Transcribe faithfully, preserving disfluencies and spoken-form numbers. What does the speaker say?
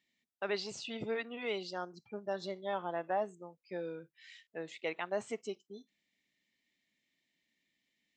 Ah beh, j'y suis venue et j'ai un diplôme d'ingénieur à la base, donc heu heu, je suis quelqu'un d'assez technique.